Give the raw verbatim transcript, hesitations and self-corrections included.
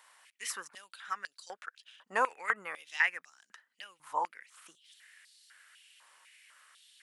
This was no common culprit, no ordinary vagabond, no vulgar thief.